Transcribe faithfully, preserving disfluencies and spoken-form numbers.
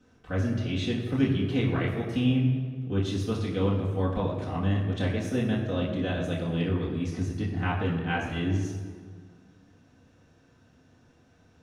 presentation for the U K rifle team, which is supposed to go in before public comment, which I guess they meant to like do that as like a later release because it didn't happen as is.